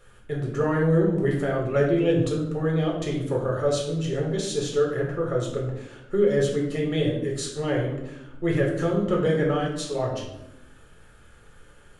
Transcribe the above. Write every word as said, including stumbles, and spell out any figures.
In the drawing room, we found Lady Linton pouring out tea for her husband's youngest sister and her husband, who, as we came in, exclaimed, "We have come to beg a night's lodging."